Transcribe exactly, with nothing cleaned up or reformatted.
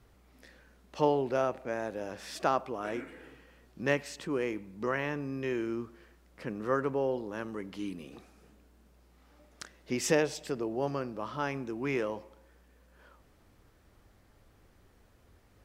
pulled up at a stoplight next to a brand new convertible Lamborghini. He says to the woman behind the wheel,